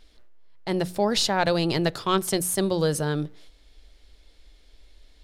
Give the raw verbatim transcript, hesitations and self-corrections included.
and the foreshadowing and the constant symbolism